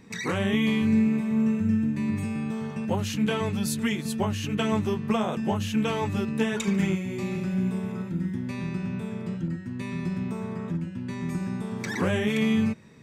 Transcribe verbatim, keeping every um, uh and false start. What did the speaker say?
Rain, washing down the streets, washing down the blood, washing down the dead in me. Rain.